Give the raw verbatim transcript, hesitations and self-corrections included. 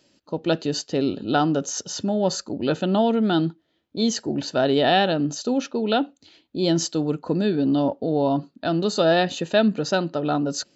kopplat just till landets små skolor. För normen i Skolsverige är en stor skola i en stor kommun och, och ändå så är tjugofem procent av landets